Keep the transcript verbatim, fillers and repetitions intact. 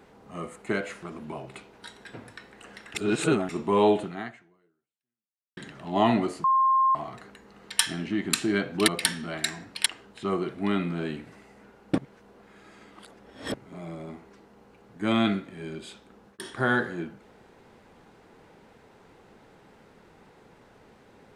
of catch for the bolt. This is the bolt and actuator along with the lock. And as you can see, that blew up and down, so that when the uh, gun is prepared,